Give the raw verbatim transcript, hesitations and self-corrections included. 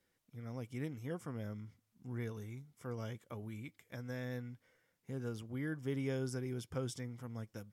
You know, like, you didn't hear from him really for like a week, and then he had those weird videos that he was posting from like the